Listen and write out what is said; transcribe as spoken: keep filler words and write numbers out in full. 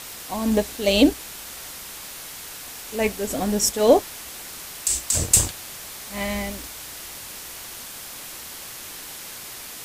on the flame like this on the stove, and